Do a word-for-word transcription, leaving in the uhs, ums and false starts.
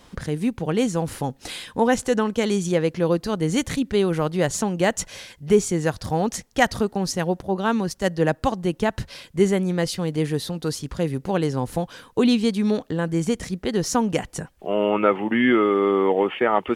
prévu pour les enfants. On reste dans le Calaisis avec le retour des Étripés aujourd'hui à Sangatte dès seize heures trente. Quatre concerts au programme au stade de la Porte des Caps. Des animations et des jeux sont aussi prévus pour les enfants. Olivier Dumont, l'un des Étripés de Sangatte. On a voulu euh, refaire un peu